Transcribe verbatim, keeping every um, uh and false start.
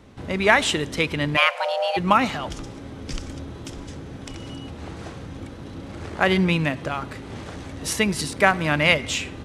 Maybe I should have taken a nap when you needed my help. I didn't mean that, Doc. This thing's just got me on edge.